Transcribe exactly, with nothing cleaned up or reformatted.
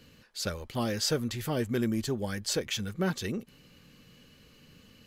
So apply a seventy-five millimeter wide section of matting